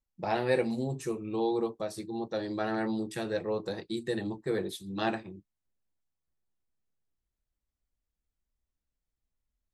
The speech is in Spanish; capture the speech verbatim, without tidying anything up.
Van a haber muchos logros, así como también van a haber muchas derrotas y tenemos que ver su margen.